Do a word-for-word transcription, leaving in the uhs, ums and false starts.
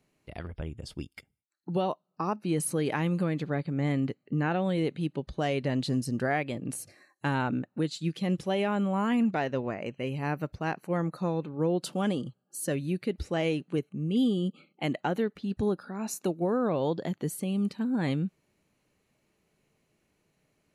to everybody this week? Well, obviously, I'm going to recommend not only that people play Dungeons and Dragons, um, which you can play online, by the way. They have a platform called Roll twenty. So you could play with me and other people across the world at the same time.